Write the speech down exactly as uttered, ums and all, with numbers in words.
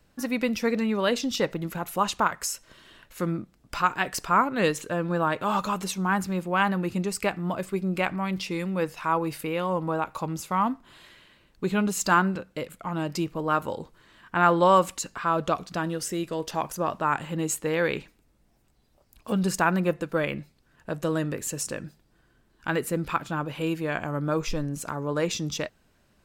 Have you been triggered in your relationship and you've had flashbacks from ex-partners and we're like, oh God, this reminds me of when, and we can just get more, if we can get more in tune with how we feel and where that comes from, we can understand it on a deeper level. And I loved how Doctor Daniel Siegel talks about that in his theory. Understanding of the brain, of the limbic system, and its impact on our behaviour, our emotions, our relationship.